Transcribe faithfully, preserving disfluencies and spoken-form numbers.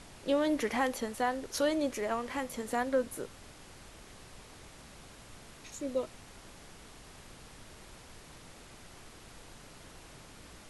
因为你只看前三，所以你只要看前三个字。是的。